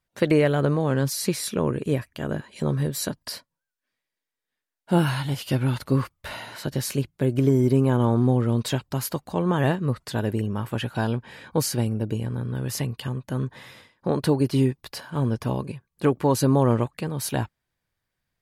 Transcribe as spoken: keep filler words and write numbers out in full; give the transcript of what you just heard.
Fördelade morgonens sysslor ekade genom huset. Ah, lika bra att gå upp så att jag slipper gliringarna om morgontrötta stockholmare, muttrade Vilma för sig själv och svängde benen över sängkanten. Hon tog ett djupt andetag, drog på sig morgonrocken och släpp.